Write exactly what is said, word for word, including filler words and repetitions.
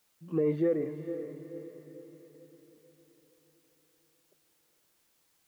نيجيريا.